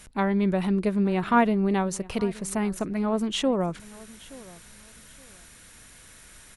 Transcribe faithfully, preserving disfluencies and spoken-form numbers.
I remember him giving me a hiding when I was a kiddie for saying something I wasn't sure of.